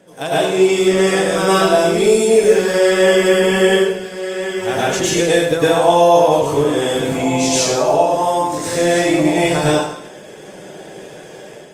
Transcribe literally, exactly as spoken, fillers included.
هرچی ادعا کنه پیش آن خیلی هم